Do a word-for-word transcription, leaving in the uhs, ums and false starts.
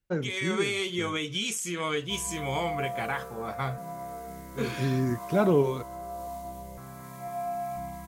Qué Sí, bello, este, bellísimo, bellísimo, hombre, carajo, ajá. eh, eh, claro,